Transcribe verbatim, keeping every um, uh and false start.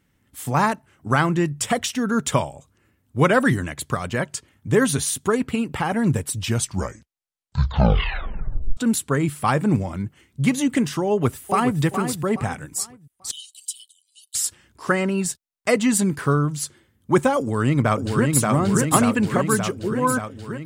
Flat, rounded, textured, or tall. Whatever your next project, there's a spray paint pattern that's just right. Custom Spray five in one gives you control with five with different five, spray five, patterns. Five, five. So you can tackle nooks, crannies, edges, and curves without worrying about worrying about runs, uneven coverage, or